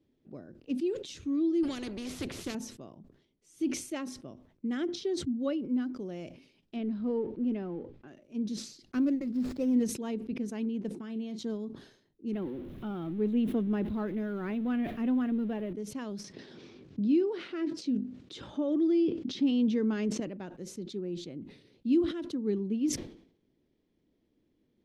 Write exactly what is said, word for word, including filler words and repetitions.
work, if you truly want to be successful, successful, not just white knuckle it and hope, you know, uh, and just, I'm going to just stay in this life because I need the financial, you know, uh, relief of my partner, or I want to, I don't want to move out of this house. You have to totally change your mindset about the situation. You have to release